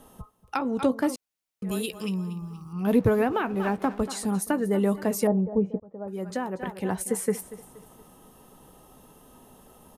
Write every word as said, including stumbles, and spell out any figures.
Ho avuto occasione di, mhmm, riprogrammarlo. In realtà poi ci sono state delle occasioni in cui si poteva viaggiare perché la stessa es